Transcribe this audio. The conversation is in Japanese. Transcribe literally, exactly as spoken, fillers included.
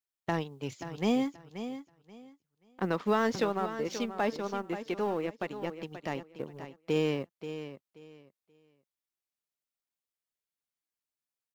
たいんですよね。あの、不安症なんで、心配性なんですけど、やっぱりやってみたいって思って。